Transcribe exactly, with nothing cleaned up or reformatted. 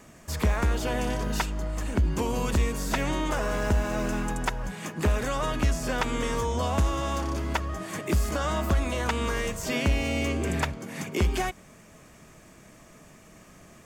Скажешь, будет зима, дороги замело, и снова не найти. И как